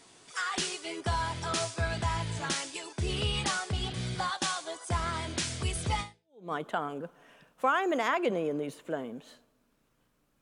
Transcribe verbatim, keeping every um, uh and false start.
I even got over that time you peed on me. Love all the time we spent. My tongue, for I am in agony in these flames.